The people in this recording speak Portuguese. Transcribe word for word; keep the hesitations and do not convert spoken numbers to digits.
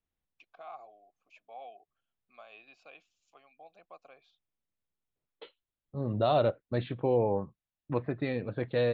de carro, futebol, mas isso aí foi um bom tempo atrás. Hum, da hora. Mas, tipo, você tem, você quer